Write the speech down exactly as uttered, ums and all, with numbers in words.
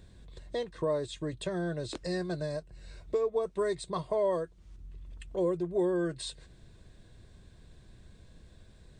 and Christ's return is imminent. But what breaks my heart are the words